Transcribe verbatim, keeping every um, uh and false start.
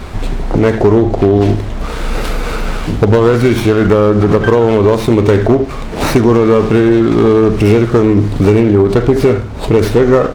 neku ruku obavezujući, jeli, da, da, da probamo da osvojimo taj kup. Sigurno da pri, priželjkujem zanimljive utakmice, pre svega.